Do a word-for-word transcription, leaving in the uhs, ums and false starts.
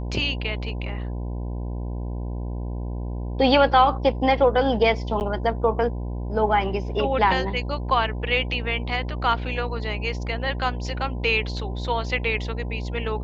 ठीक है ठीक है। तो ये बताओ कितने टोटल गेस्ट होंगे, मतलब टोटल लोग आएंगे इस एक प्लान टोटल में। देखो कॉर्पोरेट इवेंट है तो काफी लोग हो जाएंगे इसके अंदर, कम से कम डेढ़ सौ सौ से डेढ़ सौ के बीच में लोग